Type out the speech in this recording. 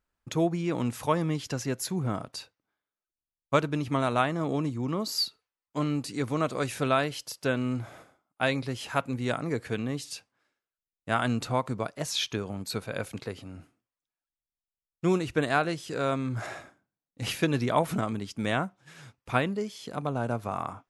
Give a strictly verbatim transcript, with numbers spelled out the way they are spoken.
Tobi und freue mich, dass ihr zuhört. Heute bin ich mal alleine ohne Yunus und ihr wundert euch vielleicht, denn eigentlich hatten wir angekündigt, ja, einen Talk über Essstörungen zu veröffentlichen. Nun, ich bin ehrlich, ähm, ich finde die Aufnahme nicht mehr. Peinlich, aber leider wahr.